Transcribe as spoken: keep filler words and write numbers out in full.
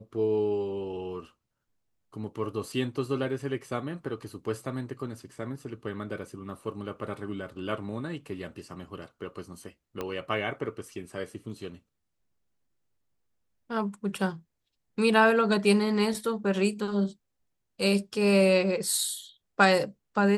por, como por doscientos dólares el examen, pero que supuestamente con ese examen se le puede mandar a hacer una fórmula para regular la hormona y que ya empieza a mejorar. Pero pues no sé, lo voy a pagar, pero pues quién sabe si funcione. Ah, pucha. Mira, ve lo que tienen estos perritos es que s- pa- padecen